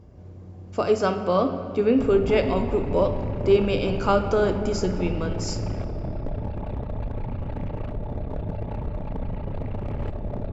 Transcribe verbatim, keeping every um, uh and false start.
For example, during project or group work, they may encounter disagreements.